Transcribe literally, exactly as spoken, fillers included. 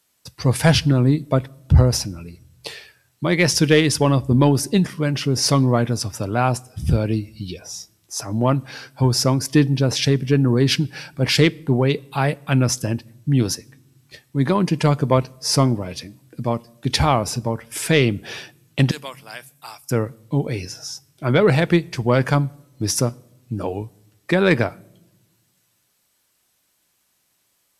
professionally but personally. My guest today is one of the most influential songwriters of the last thirty years. Someone whose songs didn't just shape a generation, but shaped the way I understand music. We're going to talk about songwriting, about guitars, about fame, and about life after Oasis. I'm very happy to welcome Mister Noel Gallagher.